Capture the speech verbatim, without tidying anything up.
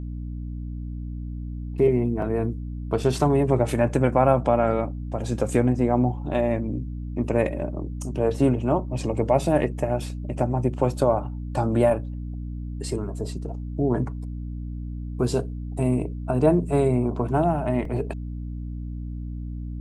Qué bien, Adrián. Pues eso está muy bien porque al final te prepara para, para situaciones, digamos, eh, impre- eh, impredecibles, ¿no? O sea, lo que pasa, estás, estás más dispuesto a cambiar si lo necesitas. Muy bien. Pues, eh, Adrián, eh, pues nada, eh,